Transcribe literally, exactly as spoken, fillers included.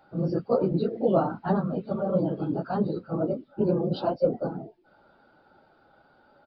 bavuze ko ibiri kuba ari amahitamo y'Abanyarwanda kandi bikaba biri mu bushake bwabo